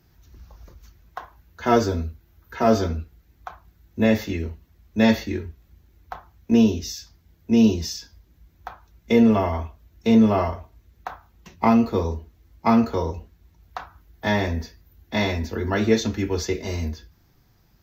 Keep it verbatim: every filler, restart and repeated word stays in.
cousin, cousin, nephew, nephew, niece, niece, in-law, in-law, uncle, uncle, and, and. Sorry, you might hear some people say and.